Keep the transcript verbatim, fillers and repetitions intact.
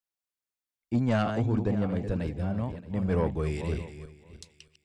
inya uhurithania maita na ithano ni mirongo iri.